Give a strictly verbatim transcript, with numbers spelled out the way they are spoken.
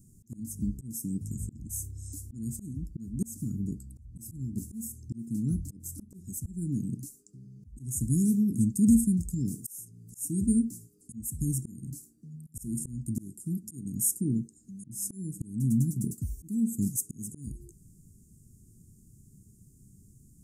thanks to personal preference, but I think that this MacBook is one of the best looking laptops Apple has ever made. It is available in two different colors, silver and space gray. So if you want to be a cool kid in school and show off your new MacBook, go for the space gray.